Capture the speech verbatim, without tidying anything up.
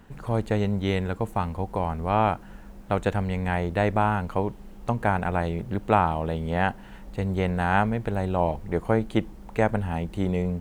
คอยใจเย็นๆแล้วก็ฟังเขาก่อนว่าเราจะทำยังไงได้บ้างเขาต้องการอะไรหรือเปล่าอะไรเงี้ยใจเย็นนะไม่เป็นไรหรอกเดี๋ยวค่อยคิดแก้ปัญหาอีกทีนึง